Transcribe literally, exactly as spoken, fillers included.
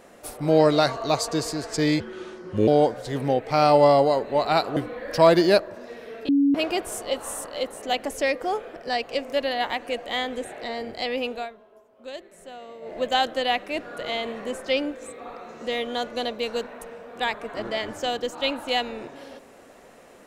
More elasticity, more to give more power. What, what, we've tried it yet? I think it's it's it's like a circle. Like if the racket and this and everything are good, so without the racket and the strings, they're not gonna be a good racket at the end. So the strings, yeah.